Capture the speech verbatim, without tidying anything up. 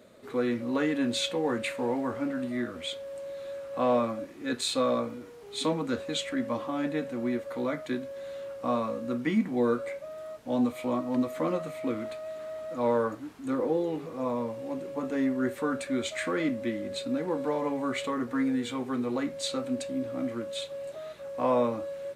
Laid in storage for over a hundred years. Uh, it's uh, some of the history behind it that we have collected. Uh, the beadwork on the front on the front of the flute are they're old uh, what, what they refer to as trade beads, and they were brought over, started bringing these over in the late seventeen hundreds. Uh,